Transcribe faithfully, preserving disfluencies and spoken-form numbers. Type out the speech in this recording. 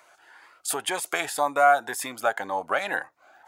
So just based on that, this seems like a no-brainer.